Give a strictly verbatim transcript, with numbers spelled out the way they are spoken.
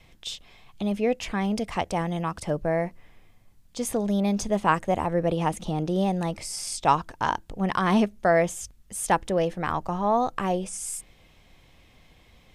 And if you're trying to cut down in October, just lean into the fact that everybody has candy and like stock up. When I first stepped away from alcohol, I